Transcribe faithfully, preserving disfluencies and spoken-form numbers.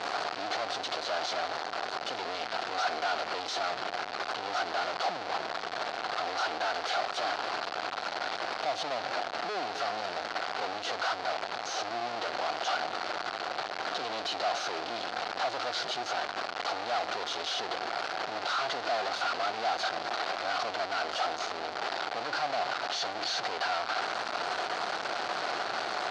离开自己的家乡，这里面有很大的悲伤，有很大的痛苦，有很大的挑战。但是呢，另一方面呢，我们却看到福音的广传。这里面提到腓利，他是和史提反同样做执事的，那么他就到了撒玛利亚城，然后在那里传福音。我们看到神是给他